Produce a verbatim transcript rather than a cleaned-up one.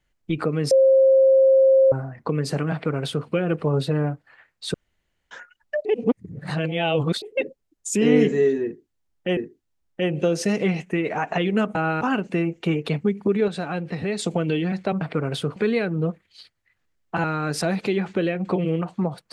y comenz- comenzaron a explorar sus cuerpos, o sea, sus craneados. Sí, Sí, sí, en- sí. entonces este, ha- hay una parte que, que es muy curiosa. Antes de eso, cuando ellos estaban a explorar sus peleando, ah, sabes que ellos pelean con unos monstruos